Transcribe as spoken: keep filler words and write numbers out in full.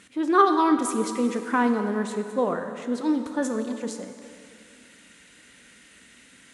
She was not alarmed to see a stranger crying on the nursery floor. She was only pleasantly interested.